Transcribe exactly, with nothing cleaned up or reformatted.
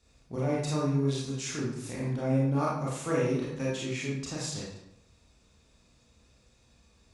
What I tell you is the truth, and I am not afraid that you should test it.